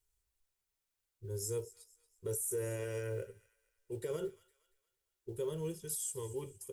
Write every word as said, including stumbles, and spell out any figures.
بالظبط. بس آه، وكمان وكمان ويل سميث مش موجود،